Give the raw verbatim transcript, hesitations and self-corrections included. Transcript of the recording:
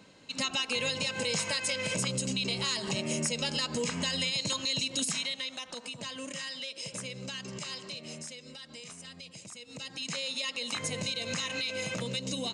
Itapa gero aldia prestatzen, zeintzuk nire alde, zenbat lapurtalde, non gelditu ziren hainbat okita lurralde, zenbat kalte, zenbat esate, zenbat ideia gelditzen diren barne, momentua